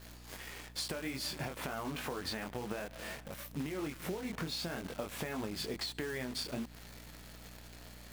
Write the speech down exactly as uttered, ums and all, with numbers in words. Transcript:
Studies have found, for example, that nearly forty percent of families experience an